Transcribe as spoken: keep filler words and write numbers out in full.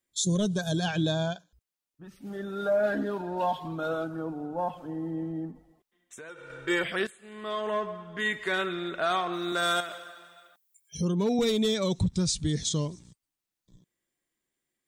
suuradda Al-A'laa. بسم الله الرحمن الرحيم سبح اسم ربك الأعلى حرمو ويني أو كتسبيح صو